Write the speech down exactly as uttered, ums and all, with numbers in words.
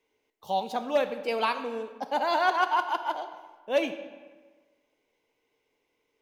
ของชำร่วยเป็นเจลล้างมือ เฮ้ย